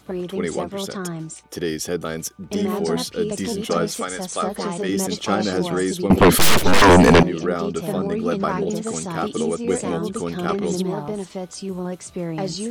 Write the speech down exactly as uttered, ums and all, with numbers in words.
twenty-one percent. Today's headlines: D-Force, a decentralized finance platform based in China, has raised one point five billion dollars in a new round of funding led by Multicoin Capital, with, with Multicoin Capital's more benefits you will experience.